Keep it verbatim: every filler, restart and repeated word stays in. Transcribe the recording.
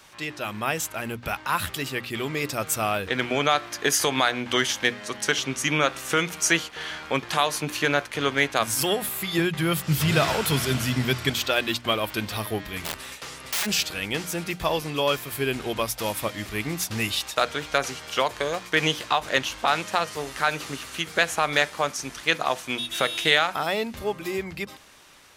steht da meist eine beachtliche Kilometerzahl. In einem Monat ist so mein Durchschnitt so zwischen siebenhundertfünfzig und eintausendvierhundert Kilometer. So viel dürften viele Autos in Siegen-Wittgenstein nicht mal auf den Tacho bringen. Anstrengend sind die Pausenläufe für den Oberstdorfer übrigens nicht. Dadurch, dass ich jogge, bin ich auch entspannter, so kann ich mich viel besser mehr konzentrieren auf den Verkehr. Ein Problem gibt